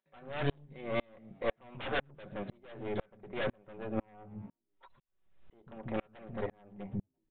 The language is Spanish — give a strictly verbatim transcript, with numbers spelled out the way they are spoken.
español eh, son bases súper sencillas y repetitivas, entonces no, sí, como que no es tan interesante.